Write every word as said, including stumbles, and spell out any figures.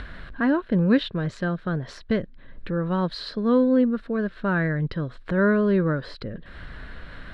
I often wished myself on a spit to revolve slowly before the fire until thoroughly roasted.